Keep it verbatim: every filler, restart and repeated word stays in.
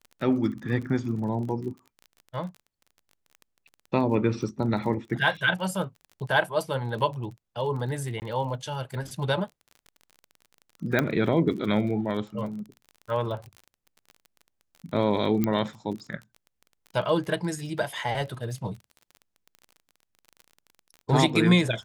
اول تراك نزل لمروان بابلو. اه صعبه دي، بس استنى احاول انت عارف أنت افتكر. عارف اصلا انت عارف اصلا ان بابلو اول ما نزل، يعني اول ما اتشهر، كان اسمه داما. ده يا راجل انا اول مره اعرف اه المعلومه دي. اه والله. اه اول مره اعرفها خالص يعني. طب اول تراك نزل ليه بقى في حياته كان اسمه ايه؟ ومش صعبه دي. الجميز،